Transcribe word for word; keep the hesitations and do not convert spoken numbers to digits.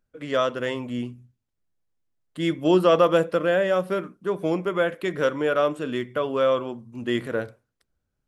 याद रहेंगी, कि वो ज्यादा बेहतर रहा है या फिर जो फोन पे बैठ के घर में आराम से लेटा हुआ है और वो देख रहा है।